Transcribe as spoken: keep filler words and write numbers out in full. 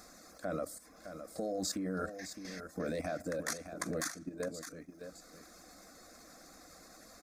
kind of kind of holes here, holes here where they have the where, they have where you can do this.